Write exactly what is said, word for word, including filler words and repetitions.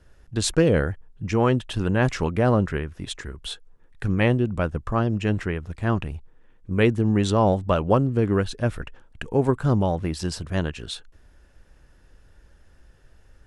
Despair, joined to the natural gallantry of these troops, commanded by the prime gentry of the county, made them resolve by one vigorous effort to overcome all these disadvantages.